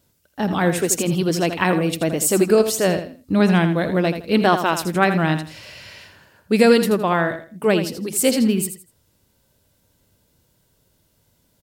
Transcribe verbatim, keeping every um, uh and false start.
um, Irish whiskey, and he was like outraged by this. So we go up to Northern Ireland, we're, we're like in Belfast, we're driving around. We go into a bar, great. We sit in these